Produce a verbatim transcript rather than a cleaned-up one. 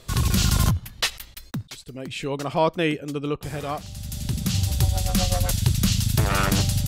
Just to make sure. I'm going to hard knee under the look ahead up.